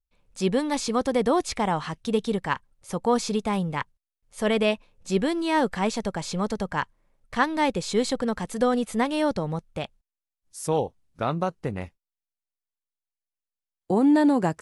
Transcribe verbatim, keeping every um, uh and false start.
自分が仕事でどう力を発揮できるか、そこを知りたいんだ。それで自分に合う会社とか仕事とか考えて就職の活動につなげようと思って。そう、頑張ってね。女の学